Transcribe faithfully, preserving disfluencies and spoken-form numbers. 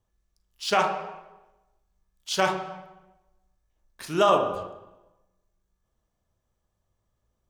ch, ch, club.